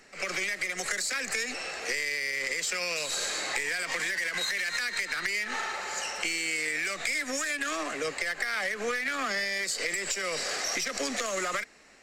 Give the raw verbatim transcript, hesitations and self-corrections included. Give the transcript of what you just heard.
Oportunidad que la mujer salte, eh, eso eh, da la oportunidad que la mujer ataque también. Y lo que es bueno, lo que acá es bueno es el hecho, y yo apunto la verdad.